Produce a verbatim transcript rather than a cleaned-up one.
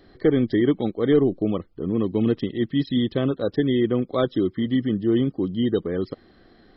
karin ta yi riƙon ƙwarewar hukumar da nuna gwamnatin A P C ta natsa ta ne don ƙwacewa P D P jihohin Kogi da Bayelsa.